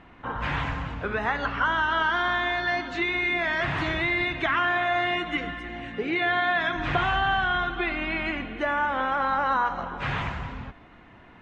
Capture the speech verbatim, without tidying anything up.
بهالحالة جيت قعدت يم باب الدار